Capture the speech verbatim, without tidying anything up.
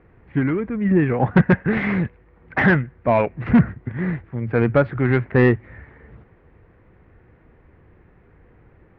Je lobotomise les gens. Pardon. Vous ne savez pas ce que je fais.